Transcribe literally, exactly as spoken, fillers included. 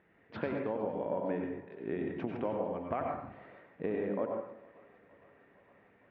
tre stopper og med øh, to stopper og en bak. Øh, og